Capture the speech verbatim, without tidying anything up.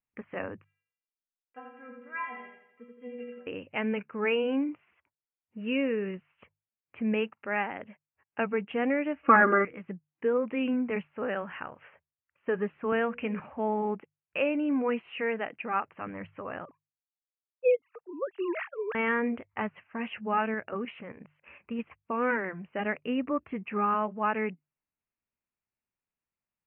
episodes. But for bread specifically, and the grains used to make bread, a regenerative farmer is building their soil health so the soil can hold any moisture that drops on their soil. It's looking at land as freshwater oceans, these farms that are able to draw water